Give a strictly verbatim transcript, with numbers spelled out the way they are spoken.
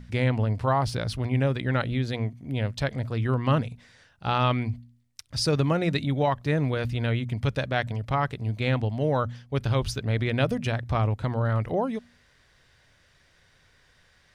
gambling process when you know that you're not using, you know, technically your money. Um, So the money that you walked in with, you know, you can put that back in your pocket and you gamble more with the hopes that maybe another jackpot will come around, or you'll